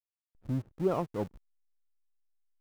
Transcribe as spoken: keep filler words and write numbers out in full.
Die vier aus op.